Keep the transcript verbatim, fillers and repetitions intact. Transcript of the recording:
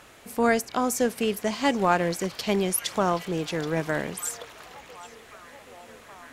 The forest also feeds the headwaters of Kenya's twelve major rivers.